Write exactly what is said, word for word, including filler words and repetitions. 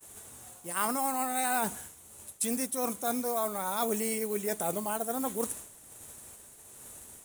ಯಾವನೋ ಚಿಂದಿ ಚೋರ್ ತಂದು ಅವನು ಆ ಹುಲಿ ಹುಲಿ ಅಂತ ಅದು ಮಾಡಿದ್ರೆ ಗುರ್ತು